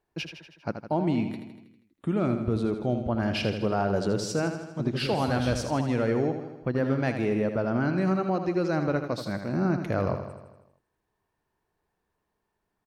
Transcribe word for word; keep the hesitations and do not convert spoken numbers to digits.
Hát amíg különböző komponensekből áll ez össze, addig soha nem lesz annyira jó, hogy ebbe megérje belemenni, hanem addig az emberek azt mondják, hogy kell a